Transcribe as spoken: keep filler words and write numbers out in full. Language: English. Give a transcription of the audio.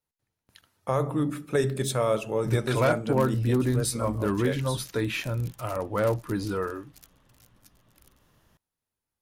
Our group played guitars while the, the others randomly hit buildings of the objects. Original station are well preserved.